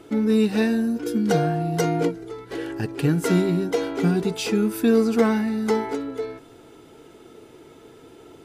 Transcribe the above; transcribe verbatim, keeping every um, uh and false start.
The hell tonight, I can't see it, but it sure feels right.